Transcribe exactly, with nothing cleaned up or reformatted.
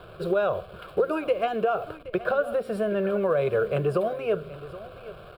as well. We're going to end up, because this is in the numerator and is only a